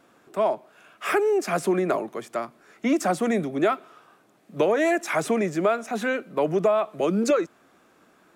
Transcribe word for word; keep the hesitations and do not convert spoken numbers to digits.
한 자손이 나올 것이다. 이 자손이 누구냐? 너의 자손이지만 사실 너보다 먼저